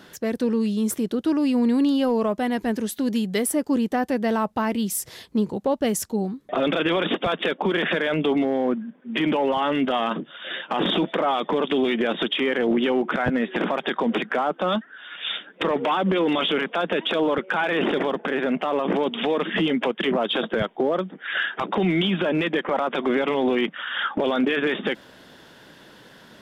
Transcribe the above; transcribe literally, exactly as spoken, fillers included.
Expertului Institutului Uniunii Europene pentru Studii de Securitate de la Paris, Nicu Popescu. Într-adevăr, situația cu referendumul din Olanda asupra acordului de asociere U E-Ucraina este foarte complicată. Probabil majoritatea celor care se vor prezenta la vot vor fi împotriva acestui acord. Acum miza nedeclarată a guvernului olandez este